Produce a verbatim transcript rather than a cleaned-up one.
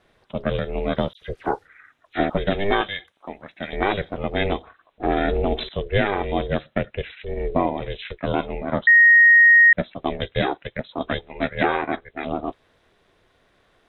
totes els números que fa. Eh, con gli animali, con questi animali perlomeno eh, non studiamo gli aspetti simbolici della numerosità, che sono mediati, che sono i numeri arabi della